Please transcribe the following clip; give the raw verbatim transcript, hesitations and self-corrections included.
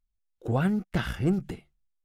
¡Cuánta gente!